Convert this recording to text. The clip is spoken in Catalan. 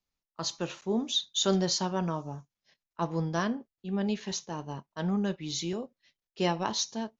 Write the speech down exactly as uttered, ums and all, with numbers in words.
Els perfums són de saba nova, abundant i manifestada en una visió que abasta